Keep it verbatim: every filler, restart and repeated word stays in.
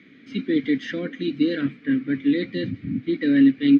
Dissipated shortly thereafter, but later redeveloping